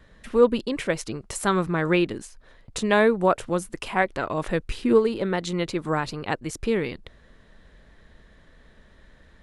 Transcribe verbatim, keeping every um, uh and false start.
It will be interesting to some of my readers to know what was the character of her purely imaginative writing at this period.